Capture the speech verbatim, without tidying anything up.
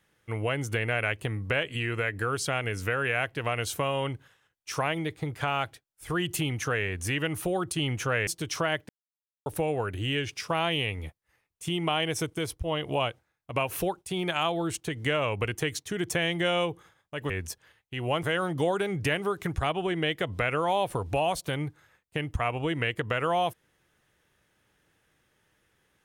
on Wednesday night, I can bet you that Gerson is very active on his phone, trying to concoct three-team trades, even four-team trades to track forward. He is trying. T-minus at this point, what? About fourteen hours to go, but it takes two to tango. Like with he won Aaron Gordon. Denver can probably make a better offer. Boston can probably make a better offer.